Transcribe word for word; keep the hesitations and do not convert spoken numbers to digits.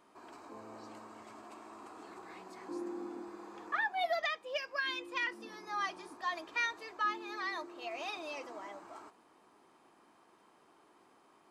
Even though I just got encountered by him, I don't care. And there's a wild boar.